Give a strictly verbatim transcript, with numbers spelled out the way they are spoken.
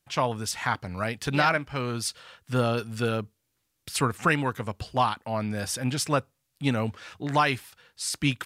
all of this happen, right? To yeah. not impose the the sort of framework of a plot on this and just let, you know, life speak